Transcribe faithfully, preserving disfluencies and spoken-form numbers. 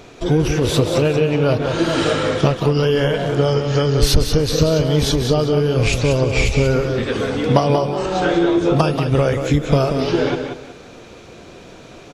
Iskustvo sa trenerima, tako da je da, da sa sve strane nisu zadovoljni što, što je malo manji broj ekipa.